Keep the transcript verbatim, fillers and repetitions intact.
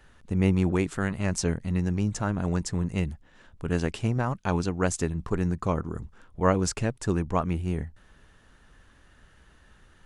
They made me wait for an answer, and in the meantime I went to an inn. But as I came out, I was arrested and put in the guard room, where I was kept till they brought me here.